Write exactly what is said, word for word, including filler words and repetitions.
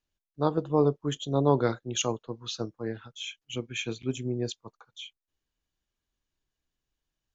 Nawet wolę pójść na nogach, niż autobusem pojechać, żeby się z ludźmi nie spotkać.